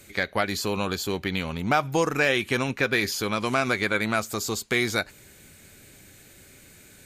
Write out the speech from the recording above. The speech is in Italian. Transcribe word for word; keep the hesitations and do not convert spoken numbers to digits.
quali sono le sue opinioni, ma vorrei che non cadesse una domanda che era rimasta sospesa